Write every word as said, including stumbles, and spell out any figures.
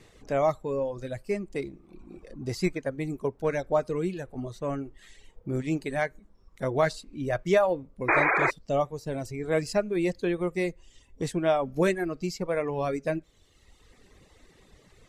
trabajo de la gente. Decir que también incorpora cuatro islas como son Meulín, Quenac, Caguache y Apiao, por tanto esos trabajos se van a seguir realizando y esto yo creo que es una buena noticia para los habitantes